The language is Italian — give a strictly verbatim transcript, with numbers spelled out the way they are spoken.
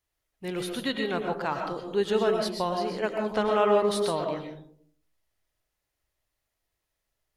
Nello studio di un avvocato, due giovani sposi raccontano la loro storia.